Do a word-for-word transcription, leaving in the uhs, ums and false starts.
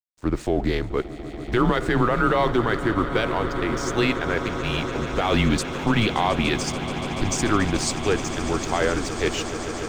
for the full game. But they're my favorite underdog. They're my favorite bet on today's slate, and I think the value is pretty obvious considering the splits and where Taillon is pitched